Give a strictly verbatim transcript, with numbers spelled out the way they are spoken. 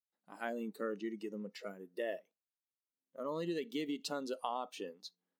I highly encourage you to give them a try today. Not only do they give you tons of options,